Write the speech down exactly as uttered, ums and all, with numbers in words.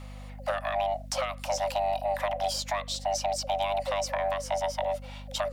But I mean, T A C is looking incredibly stretched and seems to be the only place where investors are sort of checking